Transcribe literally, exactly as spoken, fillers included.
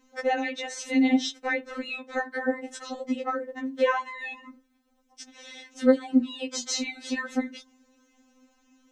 that I just finished by Cleo Parker. It's called The Art of Gathering. It's really neat to hear from people